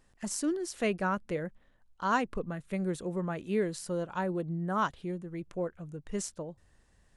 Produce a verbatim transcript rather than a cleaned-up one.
As soon as Fay got there, I put my fingers over my ears so that I would not hear the report of the pistol.